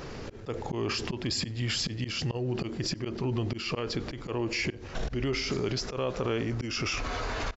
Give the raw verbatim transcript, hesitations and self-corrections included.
такое, что ты сидишь, сидишь на уток, и тебе трудно дышать, и ты, короче, берешь ресторатора и дышишь.